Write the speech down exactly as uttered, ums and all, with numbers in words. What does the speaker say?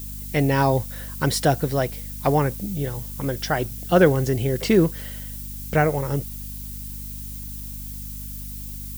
And now I'm stuck of like, I want to, you know, I'm going to try other ones in here too, but I don't want to un-